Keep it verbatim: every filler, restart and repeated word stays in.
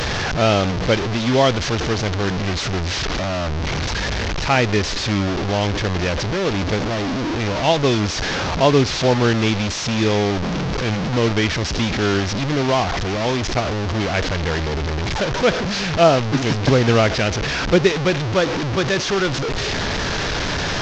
Um, but you are the first person I've heard you know, sort of um, tie this to long-term adaptability. But like you know, all those all those former Navy SEAL and motivational speakers, even The Rock, they always talk. Who I find very motivating, um, Dwayne The Rock Johnson. But they, but but but that's sort of.